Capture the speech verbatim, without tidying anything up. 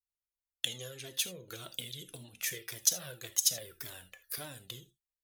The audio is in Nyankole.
Enyanja Kyoga eri omu kicweka ky'ahagati kya Uganda kandi